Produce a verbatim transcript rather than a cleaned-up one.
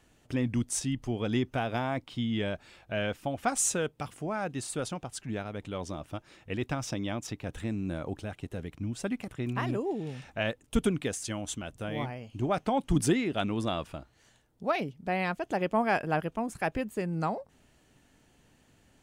plein d'outils pour les parents qui euh, euh, font face euh, parfois à des situations particulières avec leurs enfants. Elle est enseignante, c'est Catherine euh, Auclair qui est avec nous. Salut Catherine. Allô. Euh, toute une question ce matin. Ouais. Doit-on tout dire à nos enfants? Oui, bien en fait, la réponse, la réponse rapide, c'est non.